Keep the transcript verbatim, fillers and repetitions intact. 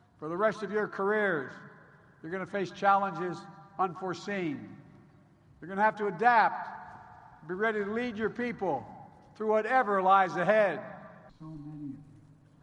For the rest of your careers, you're going to face challenges unforeseen. You're going to have to adapt, be ready to lead your people through whatever lies ahead. So many